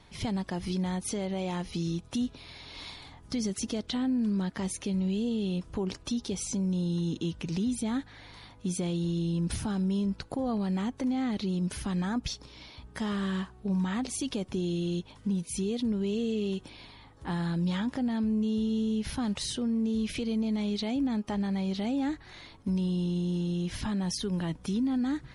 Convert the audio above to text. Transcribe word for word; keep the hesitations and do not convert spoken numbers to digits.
fianakaviana tsirairay avy ity. Toizantsika trano mahakasika ny hoe politika sy ny eglizy a izay mifameno tokoa ao anatiny ary mifanampy ka omaly sika dia nijery ny hoe Uh, miankana amin'ny fandrosoan'ny firenena iray na ny tanàna iray a ny fanasongadinana